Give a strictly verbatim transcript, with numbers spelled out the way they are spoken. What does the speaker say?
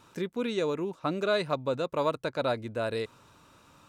ತ್ರಿಪುರಿಯವರು ಹಂಗ್ರಾಯ್ ಹಬ್ಬದ ಪ್ರವರ್ತಕರಾಗಿದ್ದಾರೆ.